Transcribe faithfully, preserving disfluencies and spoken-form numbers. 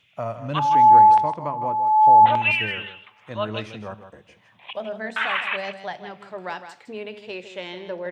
Uh, ministering grace. Talk about what Paul means there in relation to our marriage. Well, the verse starts with, let no corrupt communication, the word